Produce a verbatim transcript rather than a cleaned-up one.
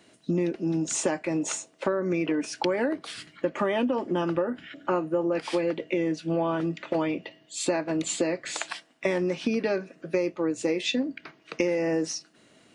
newton seconds per meter squared. The Prandtl number of the liquid is one point seven six, and the heat of vaporization is